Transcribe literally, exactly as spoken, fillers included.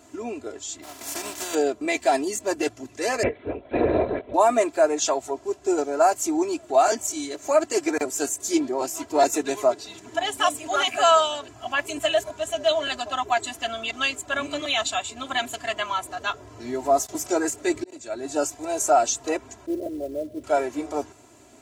lungă și sunt mecanisme de putere, sunt oameni care și-au făcut relații unii cu alții. E foarte greu să schimbi o situație de fapt. Presa spune că v-ați înțeles cu P S D-ul în legătură cu aceste numiri. Noi sperăm că nu e așa și nu vrem să credem asta, da? Eu v-am spus că respect legea. Legea spune să aștept până în momentul în care vin